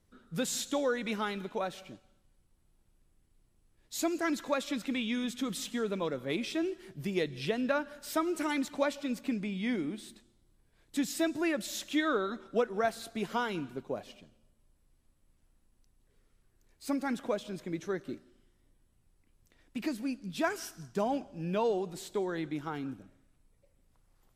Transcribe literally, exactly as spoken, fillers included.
the story behind the question. Sometimes questions can be used to obscure the motivation, the agenda. Sometimes questions can be used to simply obscure what rests behind the question. Sometimes questions can be tricky because we just don't know the story behind them.